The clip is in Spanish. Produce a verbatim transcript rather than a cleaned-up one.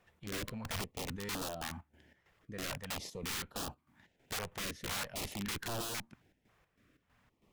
y luego como que se pierde de la, de la, de la historia de acá. Pero pues eh, al fin y al cabo